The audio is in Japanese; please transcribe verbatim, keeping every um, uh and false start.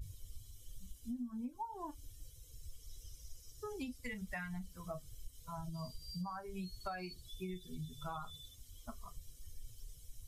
でも日本に生きてるみたいな人があの周りにいっぱいいるというか、なんか